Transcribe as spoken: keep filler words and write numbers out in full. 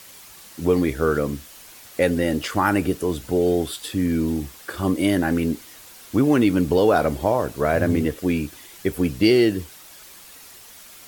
when we herd them, and then trying to get those bulls to come in. I mean, we wouldn't even blow at them hard, right? Mm-hmm. I mean, if we if we did